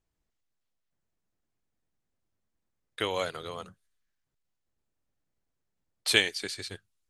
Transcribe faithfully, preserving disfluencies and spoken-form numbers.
Qué bueno, qué bueno. Sí, sí, sí, sí.